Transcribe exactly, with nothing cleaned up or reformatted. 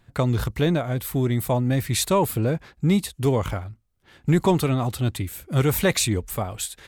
kan de geplande uitvoering van Mephistofele niet doorgaan. Nu komt er een alternatief, een reflectie op Faust,